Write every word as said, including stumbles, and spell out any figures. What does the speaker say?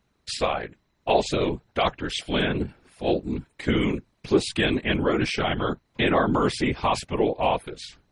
side. Also, Doctors Flynn, Fulton, Kuhn, Pliskin, and Rodesheimer in our Mercy Hospital office.